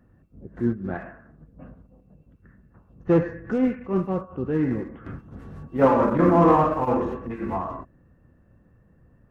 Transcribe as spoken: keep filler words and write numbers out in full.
Good man. Sest kõik on pattu teinud ja on Jumala arust ilma.